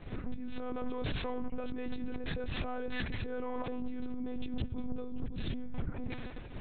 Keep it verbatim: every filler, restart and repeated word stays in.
Utilizando a noção das medidas necessárias que serão atendidas mediante o uso possível.